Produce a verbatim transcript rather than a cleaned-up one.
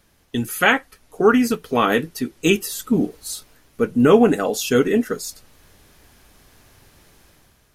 In fact, Cordes applied to eight schools, but no one else showed interest.